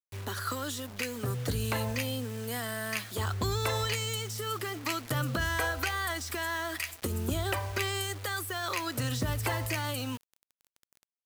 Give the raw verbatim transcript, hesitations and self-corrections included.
Похоже, был внутри меня. Я улечу, как будто бабочка. Ты не пытался удержать, хотя им